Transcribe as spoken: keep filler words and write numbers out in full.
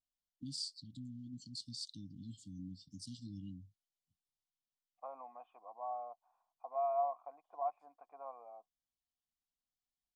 بس تقريبا يعني خلاص بس كده تحفة عامة متنساش تجربها. حلو ماشي، يبقى بقى هبقى خليك تبعت لي انت كده ولا